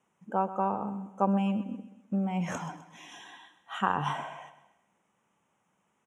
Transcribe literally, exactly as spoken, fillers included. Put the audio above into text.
ก็ก็ก็ไม่ไม่ค่ะค่ะ